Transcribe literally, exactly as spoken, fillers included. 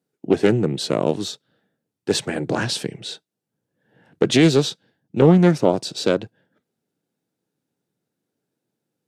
within themselves, "This man blasphemes." But Jesus, knowing their thoughts, said,